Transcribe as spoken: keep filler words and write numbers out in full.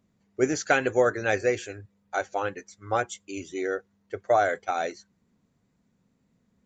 With this kind of organization, I find it's much easier to prioritize.